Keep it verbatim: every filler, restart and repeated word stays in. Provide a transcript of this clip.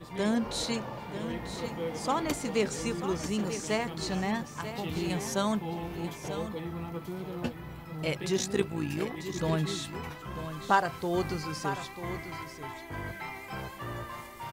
Dante, Dante, só nesse versículozinho sete, né, a compreensão, compreensão é, distribuiu dons para todos os seus